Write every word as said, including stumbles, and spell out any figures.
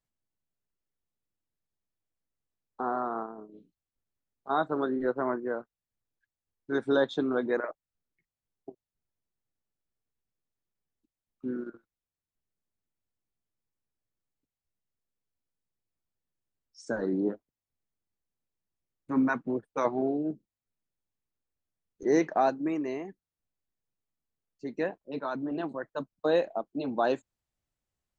हाँ हाँ, समझ गया समझ गया। रिफ्लेक्शन वगैरह। हम्म। सही है। तो मैं पूछता हूँ। एक आदमी ने, ठीक है, एक आदमी ने व्हाट्सएप पे अपनी वाइफ